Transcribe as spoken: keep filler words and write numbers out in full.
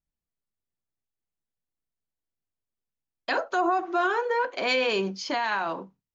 Eu tô roubando. Ei, tchau.